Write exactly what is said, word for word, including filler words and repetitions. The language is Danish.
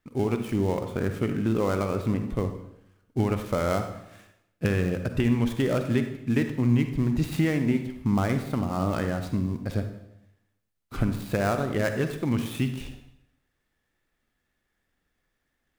otteogtyve år, så jeg føler, lyder jo allerede som en på otteogfyrre. Øh, og det er måske også lidt, lidt unikt, men det siger egentlig ikke mig så meget, og jeg er sådan, altså, koncerter, jeg elsker musik.